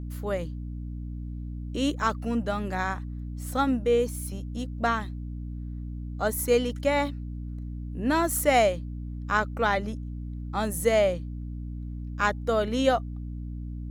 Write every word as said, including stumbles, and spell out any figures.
fuei i akundanga sambe si ikpa oselike nase aklali onze atoliyo